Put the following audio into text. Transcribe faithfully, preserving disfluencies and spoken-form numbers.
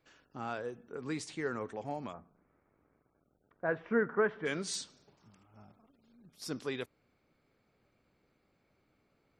uh, at least here in Oklahoma. As true Christians, uh, simply to